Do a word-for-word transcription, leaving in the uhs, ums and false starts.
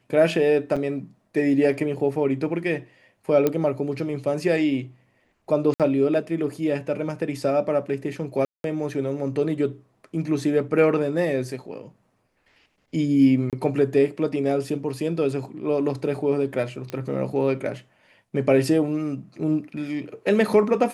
Crash eh, también te diría que mi juego favorito porque fue algo que marcó mucho mi infancia y cuando salió la trilogía esta remasterizada para PlayStation cuatro me emocionó un montón y yo inclusive preordené ese juego. Y completé, platiné al cien por ciento esos, lo- los tres juegos de Crash, los tres primeros juegos de Crash. Me parece un, un- el mejor plataforma